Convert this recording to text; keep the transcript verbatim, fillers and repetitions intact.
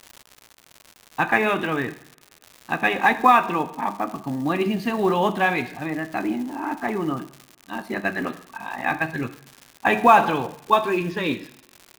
Acá hay otro, a ver. Acá hay, hay cuatro. Pa, pa, pa, como eres inseguro, otra vez. A ver, está bien. Ah, acá hay uno. Ah, sí, acá está el otro. Ah, acá está el otro. Hay cuatro. cuatro y dieciséis.